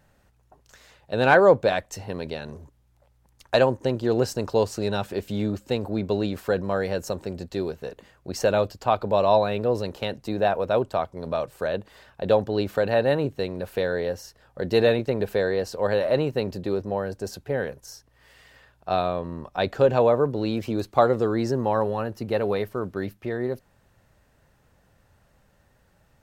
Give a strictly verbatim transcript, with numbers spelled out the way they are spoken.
And then I wrote back to him again. I don't think you're listening closely enough if you think we believe Fred Murray had something to do with it. We set out to talk about all angles and can't do that without talking about Fred. I don't believe Fred had anything nefarious or did anything nefarious or had anything to do with Maura's disappearance. Um, I could, however, believe he was part of the reason Maura wanted to get away for a brief period of time.